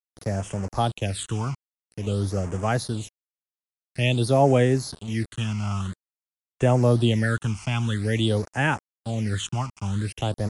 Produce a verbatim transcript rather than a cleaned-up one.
podcast on the podcast store for those uh, devices. And as always, you can um, download the American Family Radio app on your smartphone. Just type in